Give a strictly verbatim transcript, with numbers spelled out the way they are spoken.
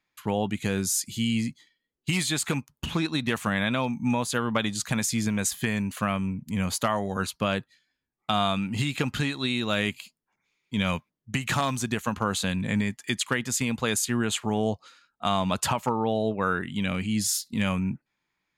role because he he's just completely different. I know most everybody just kind of sees him as Finn from, you know, Star Wars, but um, he completely like, you know, becomes a different person, and it, it's great to see him play a serious role, um, a tougher role where, you know, he's, you know,